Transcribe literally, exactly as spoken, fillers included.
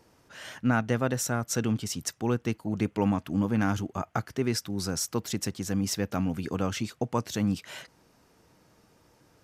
Na devadesát sedm tisíc politiků, diplomatů, novinářů a aktivistů ze sto třiceti zemí světa mluví o dalších opatřeních,